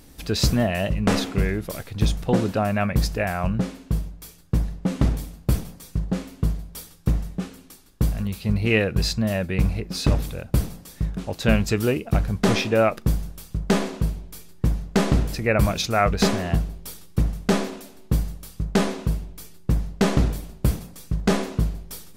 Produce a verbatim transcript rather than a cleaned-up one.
to snare in this groove, I can just pull the dynamics down and you can hear the snare being hit softer. Alternatively, I can push it up to get a much louder snare.